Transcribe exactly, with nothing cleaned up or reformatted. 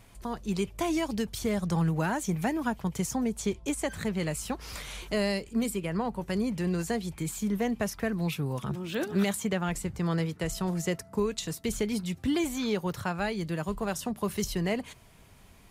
Il est tailleur de pierre dans l'Oise. Il va nous raconter son métier et cette révélation, euh, mais également en compagnie de nos invités. Sylvaine Pasquale, bonjour. Bonjour. Merci d'avoir accepté mon invitation. Vous êtes coach, spécialiste du plaisir au travail et de la reconversion professionnelle.